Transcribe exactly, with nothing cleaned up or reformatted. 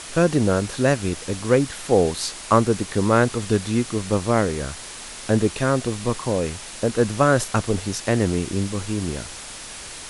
Ferdinand levied a great force under the command of the Duke of Bavaria and the Count of Bucquoy, and advanced upon his enemy in Bohemia.